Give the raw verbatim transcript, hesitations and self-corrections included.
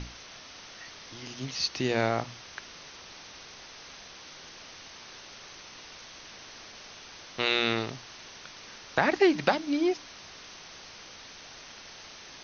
Ilginç ya. Hmm. Neredeydi? Ben niye